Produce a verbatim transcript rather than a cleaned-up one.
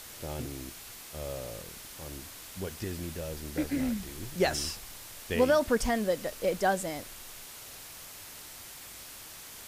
done uh, on what Disney does and does not do. Yes. They, well, they'll pretend that it doesn't.